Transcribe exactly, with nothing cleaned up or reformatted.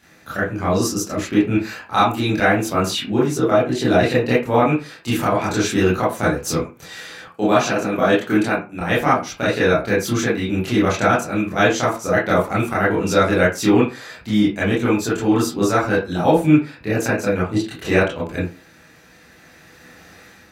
Krankenhauses ist am späten Abend gegen dreiundzwanzig Uhr diese weibliche Leiche entdeckt worden. Die Frau hatte schwere Kopfverletzungen. Oberstaatsanwalt Günther Neifer, Sprecher der zuständigen Kiewer Staatsanwaltschaft, sagte auf Anfrage unserer Redaktion, die Ermittlungen zur Todesursache laufen. Derzeit sei noch nicht geklärt, ob ein